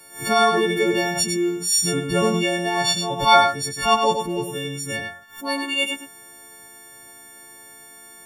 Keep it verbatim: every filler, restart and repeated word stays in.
Fredonia National Park is a couple cool things there.